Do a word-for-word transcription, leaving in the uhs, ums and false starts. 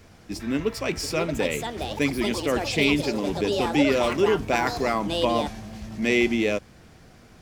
And it looks like Sunday, looks like Sunday. things are going to start changing a little bit. There'll be a little background bump, maybe a